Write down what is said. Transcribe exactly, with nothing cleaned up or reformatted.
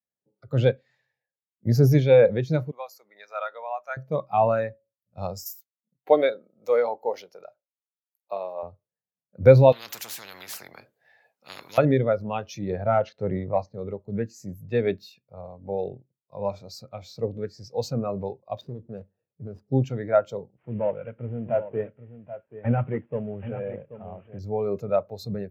akože myslím si, že väčšina futbalistov by nezareagovala takto, ale uh, poďme do jeho kože teda. Uh, bez hľadu na to, čo si o ňom myslíme. Uh, Vladimír Vajc mladší je hráč, ktorý vlastne od roku dvetisícdeväť uh, bol vlastne až z roku dvetisícosemnásť bol absolútne jeden z kľúčových hráčov futbalovej reprezentácie. reprezentácie. Aj napriek tomu, že, napriek tomu, že zvolil teda pôsobenie